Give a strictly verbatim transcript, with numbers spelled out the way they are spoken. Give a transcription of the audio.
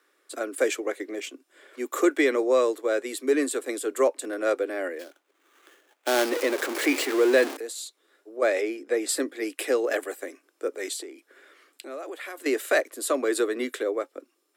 and facial recognition. You could be in a world where these millions of things are dropped in an urban area, and in a completely relentless way, they simply kill everything that they see. Now, that would have the effect, in some ways, of a nuclear weapon.